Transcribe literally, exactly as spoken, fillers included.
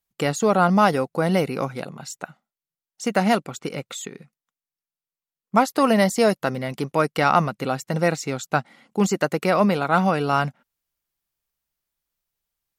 linkkiä suoraan maajoukkueen leiriohjelmasta. Sitä helposti eksyy. Vastuullinen sijoittaminenkin poikkeaa ammattilaisten versiosta, kun sitä tekee omilla rahoillaan